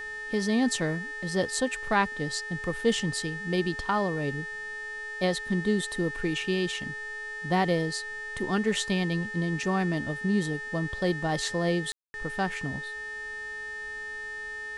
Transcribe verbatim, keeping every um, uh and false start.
His answer is that such practice and proficiency may be tolerated as conduce to appreciation, that is, to understanding and enjoyment of music when played by slaves or professionals.